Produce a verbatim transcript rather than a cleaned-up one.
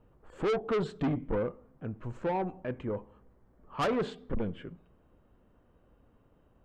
focus deeper and perform at your highest potential.